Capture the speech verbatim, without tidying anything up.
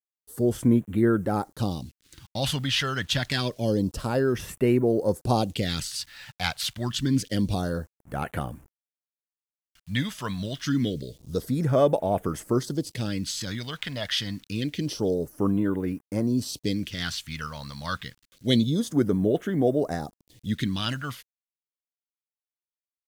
full sneak gear dot com. Also be sure to check out our entire stable of podcasts at sportsmans empire dot com. New from Moultrie Mobile, the Feed Hub offers first-of-its-kind cellular connection and control for nearly any spin cast feeder on the market. When used with the Moultrie Mobile app, you can monitor